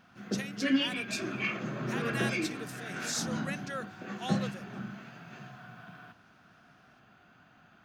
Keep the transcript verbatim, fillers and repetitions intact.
Change your attitude. Have an attitude of faith. Surrender all of it.